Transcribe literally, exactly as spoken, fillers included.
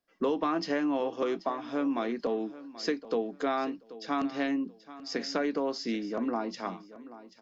老闆請我去八鄉米道識道間餐廳食西多士飲奶茶